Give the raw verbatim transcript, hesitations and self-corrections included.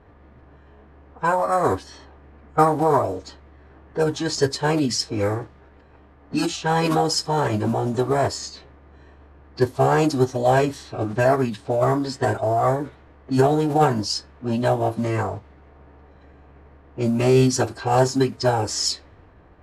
Our Earth, our world, though just a tiny sphere, you shine most fine among the rest, defined with life of varied forms that are the only ones we know of now. In maze of cosmic dust,